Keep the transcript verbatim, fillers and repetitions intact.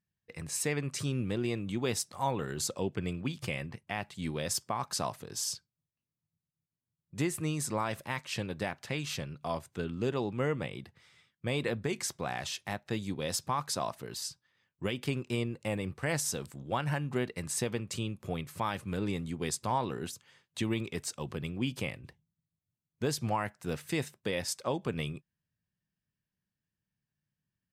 seventeen million U S dollars opening weekend at U S box office. Disney's live-action adaptation of The Little Mermaid made a big splash at the U S box office, raking in an impressive one hundred seventeen point five million U S dollars during its opening weekend. This marked the fifth best opening